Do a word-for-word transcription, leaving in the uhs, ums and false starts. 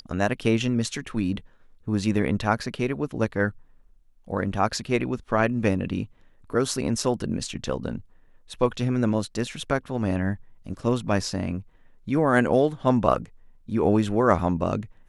On that occasion, Mister Tweed, who was either intoxicated with liquor or intoxicated with pride and vanity, grossly insulted Mister Tilden, spoke to him in the most disrespectful manner, and closed by saying, "You are an old humbug. You always were a humbug,